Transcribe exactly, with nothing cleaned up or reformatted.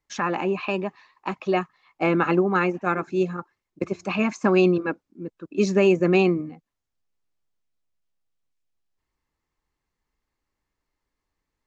على أي حاجة، أكلة آه، معلومة عايزة تعرفيها، بتفتحيها في ثواني، ما ما بتبقيش زي زمان.